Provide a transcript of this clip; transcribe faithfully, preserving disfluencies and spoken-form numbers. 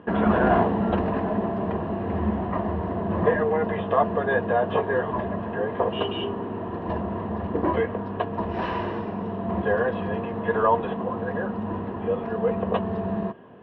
Hey, I want to be stopped by that Dachi there, Drake. Wait. Darren, do you think you can get around this corner here? The other way?